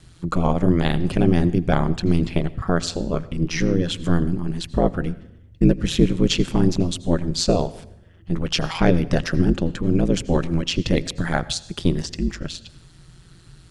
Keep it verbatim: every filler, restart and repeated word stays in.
God or man, can a man be bound to maintain a parcel of injurious vermin on his property, in the pursuit of which he finds no sport himself, and which are highly detrimental to another sport in which he takes perhaps the keenest interest?